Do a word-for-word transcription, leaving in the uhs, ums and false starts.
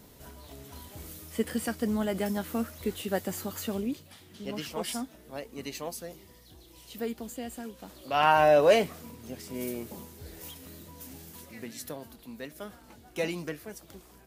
C'est très certainement la dernière fois que tu vas t'asseoir sur lui. Il y a des chances. Ouais, il y a des chances, ouais. Tu vas y penser à ça ou pas? Bah ouais, c'est une belle histoire, toute une belle fin. Caler une belle fin surtout.